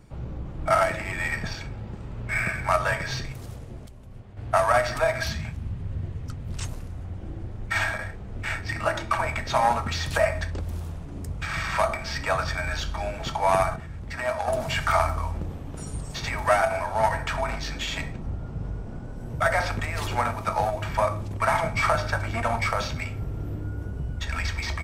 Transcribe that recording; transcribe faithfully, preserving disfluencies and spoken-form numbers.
Alright, here it is. My legacy. Iraq's legacy. See, Lucky Quinn gets all the respect. Fucking skeleton in this goon squad. See, they're old Chicago. Still riding on the roaring twenties and shit. I got some deals running with the old fuck, but I don't trust him and he don't trust me. At least we speak.